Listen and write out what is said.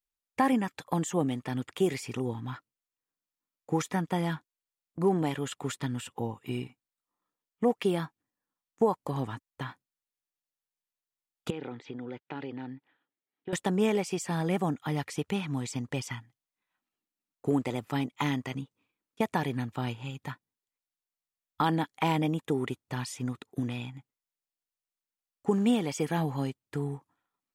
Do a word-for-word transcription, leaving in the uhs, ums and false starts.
Tarinat on suomentanut Kirsi Luoma. Kustantaja Gummerus Kustannus Oy. Lukija Vuokko Hovatta. Kerron sinulle tarinan, josta mielesi saa levon ajaksi pehmoisen pesän. Kuuntele vain ääntäni ja tarinan vaiheita. Anna ääneni tuudittaa sinut uneen. Kun mielesi rauhoittuu,